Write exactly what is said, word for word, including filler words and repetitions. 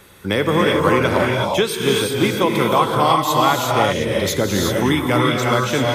Neighborhood and ready to help. Just visit leaf filter dot com slash stay to schedule your free gutter inspection